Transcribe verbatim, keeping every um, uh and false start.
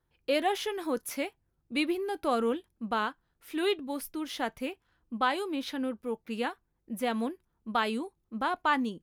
Aeration হচ্ছে বিভিন্ন তরল বা ফ্লুইড বস্তুর সাথে বায়ু মেশানোর প্রক্রিয়া যেমন বায়ু বা পানি।